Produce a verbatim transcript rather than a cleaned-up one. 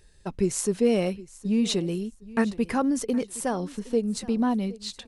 up is severe, usually, and becomes in itself a thing to be managed.